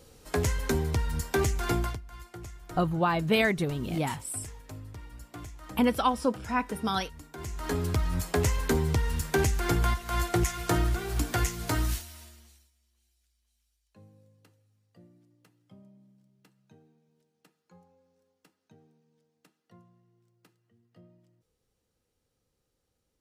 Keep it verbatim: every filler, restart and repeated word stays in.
of why they're doing it. Yes. And it's also practice, Molly.